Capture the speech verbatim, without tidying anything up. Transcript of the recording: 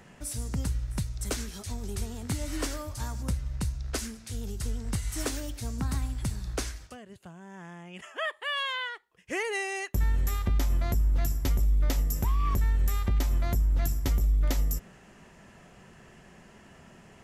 So good to be her only man. Yeah, you know I would do anything to make her mine. Uh, but it's fine. Hit it!